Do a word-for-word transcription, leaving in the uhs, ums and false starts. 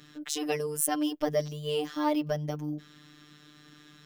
ಪಕ್ಷಿಗಳು ಸಮೀಪದಲ್ಲಿಯೇ ಹಾರಿ ಬಂದವು.